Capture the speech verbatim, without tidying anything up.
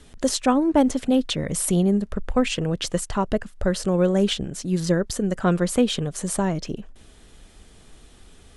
The strong bent of nature is seen in the proportion which this topic of personal relations usurps in the conversation of society.